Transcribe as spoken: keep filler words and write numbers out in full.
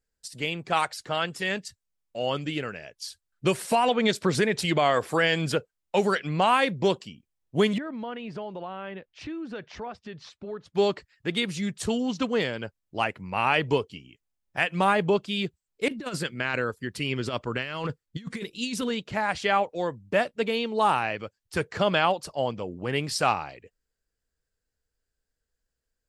Gamecocks content on the internet. The following is presented to you by our friends over at MyBookie. When your money's on the line, choose a trusted sports book that gives you tools to win, like MyBookie. At MyBookie, it doesn't matter if your team is up or down. You can easily cash out or bet the game live to come out on the winning side.